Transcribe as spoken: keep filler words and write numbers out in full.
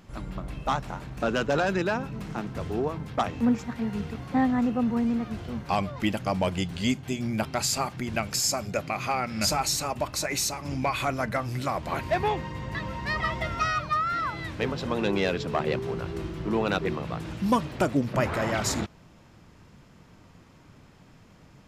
ang mga bata. Padadala nila ang kabuuang bayan. Umalis na kayo rito. Nanganganib ang buhay nila rito. Ang pinakamagigiting nakasapi ng sandatahan sasabak sa isang mahalagang laban. Ebong! May masamang nangyayari sa bahayan po na. Tulungan natin mga bata. Magtagumpay kaya si